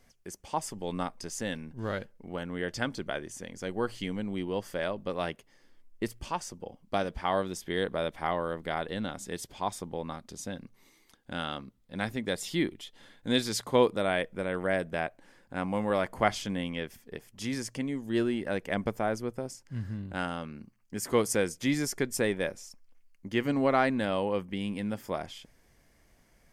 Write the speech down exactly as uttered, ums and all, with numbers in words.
it's possible not to sin right. when we are tempted by these things. Like, we're human, we will fail, but like it's possible by the power of the Spirit, by the power of God in us. It's possible not to sin. Um, and I think that's huge. And there's this quote that I that I read that um, when we're like questioning if if Jesus, can you really like empathize with us? Mm-hmm. Um, this quote says, Jesus could say this: "Given what I know of being in the flesh,